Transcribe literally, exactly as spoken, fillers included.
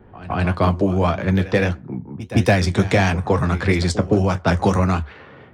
ainakaan puhua, en nyt tiedä pitäisikökään koronakriisistä puhua tai korona